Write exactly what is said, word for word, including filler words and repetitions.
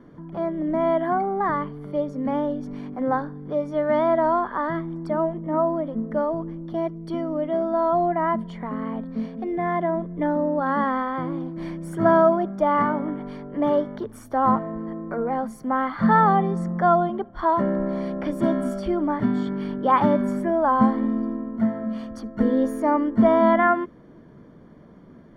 In the middle, life is a maze, and love is a riddle. I don't know where to go, can't do it alone. I've tried, and I don't know why. Slow it down, make it stop, or else my heart is going to pop. Cause it's too much, yeah, it's a lot to be something I'm